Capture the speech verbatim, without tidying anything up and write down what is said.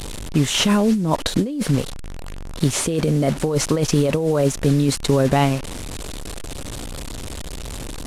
"You shall not leave me," he said in that voice Letty had always been used to obey.